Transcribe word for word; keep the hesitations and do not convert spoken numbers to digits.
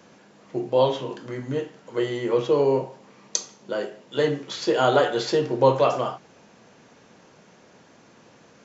footballs we meet we also like like say uh like the same football club lah